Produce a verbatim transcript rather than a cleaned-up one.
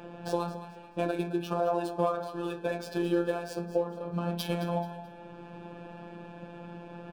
And I get to try all these products really thanks to your guys' support of my channel.